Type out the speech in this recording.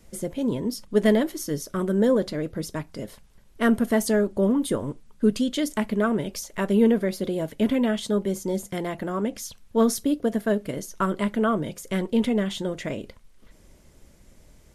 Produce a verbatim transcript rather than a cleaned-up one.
his opinions with an emphasis on the military perspective. And Professor Gong Jiong, who teaches economics at the University of International Business and Economics, will speak with a focus on economics and international trade.